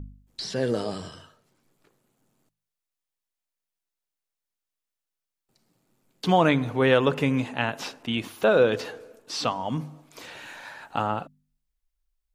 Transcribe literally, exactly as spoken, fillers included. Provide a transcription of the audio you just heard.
Selah. This morning we are looking at the third psalm. Uh,